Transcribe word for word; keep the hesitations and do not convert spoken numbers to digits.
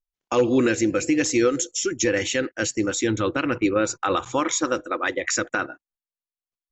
Algunes investigacions suggereixen estimacions alternatives a la força de treball acceptada.